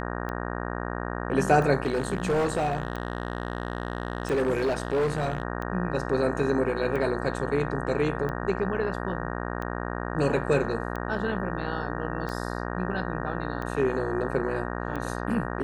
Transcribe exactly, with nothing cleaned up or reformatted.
Él estaba tranquilo en su choza, se le muere la esposa, la esposa antes de morir le regaló un cachorrito, un perrito. ¿De qué muere la esposa? No recuerdo. Ah, es una enfermedad, no, no es ningún atentado ni nada. Sí, no, una enfermedad.